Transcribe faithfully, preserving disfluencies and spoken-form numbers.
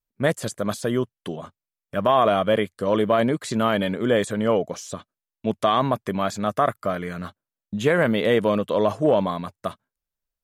metsästämässä juttua, ja vaalea verikkö oli vain yksi nainen yleisön joukossa, mutta ammattimaisena tarkkailijana Jeremy ei voinut olla huomaamatta,